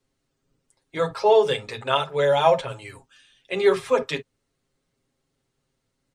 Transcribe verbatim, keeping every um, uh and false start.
Your clothing did not wear out on you, and your foot did